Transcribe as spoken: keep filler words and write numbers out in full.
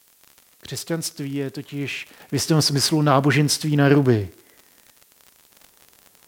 Křesťanství je totiž v jistém smyslu náboženství na ruby.